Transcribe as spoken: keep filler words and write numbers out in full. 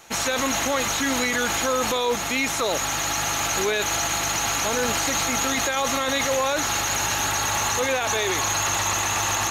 seven point two liter turbo diesel with one hundred sixty-three thousand, I think it was. Look at that baby.